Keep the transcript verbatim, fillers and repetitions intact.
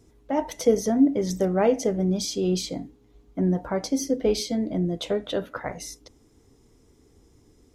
Baptism is the rite of initiation in the participation in the Church of Christ.